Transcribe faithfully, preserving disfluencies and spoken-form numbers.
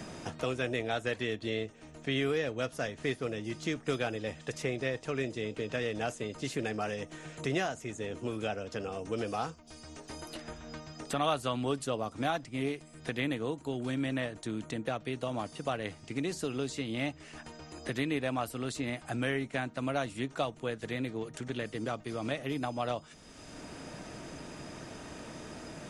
သုံး၂ ၅၁ အပြင် ဗီအိုအေ ရဲ့ website, Facebook နဲ့ YouTube တို့ကနေလည်းတစ်ချိန်တည်းထုတ်လွှင့်ချိန်အတွင်းတိုက်ရိုက်နားဆင်ကြည့်ရှုနိုင်ပါတယ်။ဒီညအစီအစဉ်မှုကတော့ကျွန်တော်ဝင်းမင်းပါ။ကျွန်တော်ကဇော်မိုးကျော်ပါခင်ဗျာ။ဒီနေ့သတင်းတွေကိုကိုဝင်းမင်းနဲ့အတူတင်ပြပေးသွားမှာဖြစ်ပါတယ်။ဒီကနေ့ဆိုလို့ရှိရင်သတင်းတွေထဲမှာဆိုလို့ရှိရင် American သမ္မတရွေးကောက်ပွဲသတင်းတွေကိုအထူးတလဲတင်ပြပေးပါမယ်။အဲဒီနောက်မှာတော့